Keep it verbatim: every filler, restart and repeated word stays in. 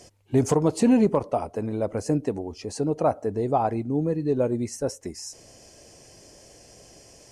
Le informazioni riportate nella presente voce sono tratte dai vari numeri della rivista stessa.